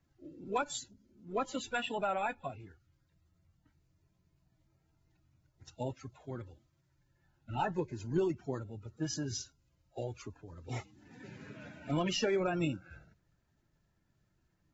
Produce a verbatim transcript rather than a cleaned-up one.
what's what's so special about iPod here? It's ultra portable. An iBook is really portable, but this is ultra portable. And let me show you what I mean.